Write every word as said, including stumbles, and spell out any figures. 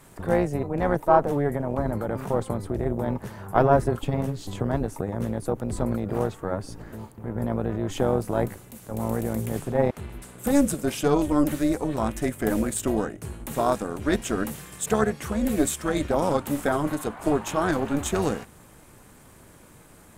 It's crazy. We never thought that we were going to win, but of course once we did win, our lives have changed tremendously. I mean, it's opened so many doors for us. We've been able to do shows like the one we're doing here today. Fans of the show learned the Olate family story. Father, Richard, started training a stray dog he found as a poor child in Chile.